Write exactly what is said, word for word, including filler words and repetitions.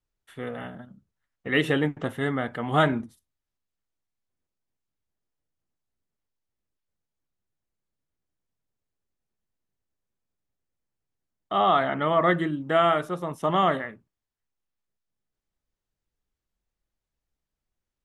في العيشة اللي انت فاهمها كمهندس. اه يعني هو الراجل ده اساسا صنايعي.